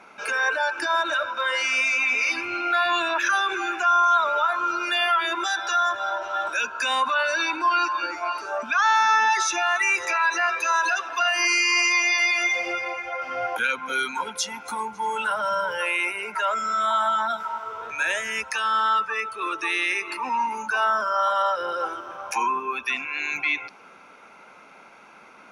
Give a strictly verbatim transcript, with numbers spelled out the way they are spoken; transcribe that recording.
रब मुझको बुलाएगा, मैं काबे को देखूंगा, वो दिन भी